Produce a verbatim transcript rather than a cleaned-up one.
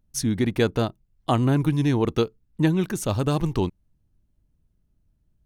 സ്വീകരിക്കാത്ത അണ്ണാൻകുഞ്ഞിനെ ഓർത്ത് ഞങ്ങൾക്ക് സഹതാപം തോന്നി.